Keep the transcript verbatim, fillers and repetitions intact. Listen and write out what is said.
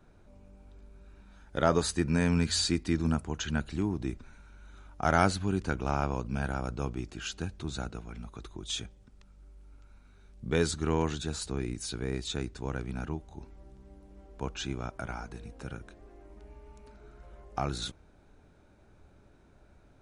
Radosti dnevnih sit idu na počinak ljudi, a razborita glava odmerava dobiti štetu zadovoljno kod kuće. Bez grožđa stoji i cveća i tvorevi na ruku, počiva radeni trg. Al